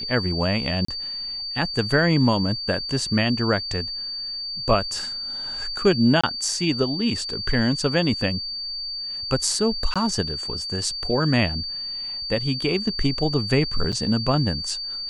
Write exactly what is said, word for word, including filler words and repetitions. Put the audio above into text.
every way, and at the very moment that this man directed, but could not see the least appearance of anything. But so positive was this poor man that he gave the people the vapors in abundance,